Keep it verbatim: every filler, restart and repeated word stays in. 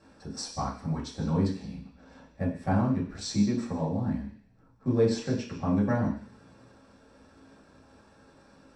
to the spot from which the noise came, and found it proceeded from a lion who lay stretched upon the ground.